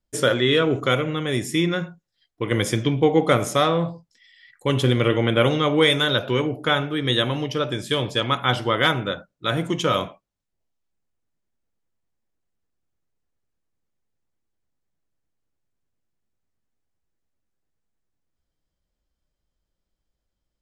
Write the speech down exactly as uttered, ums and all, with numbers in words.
Salí a buscar una medicina porque me siento un poco cansado. Cónchale, me recomendaron una buena, la estuve buscando y me llama mucho la atención. Se llama ashwagandha. ¿La has escuchado?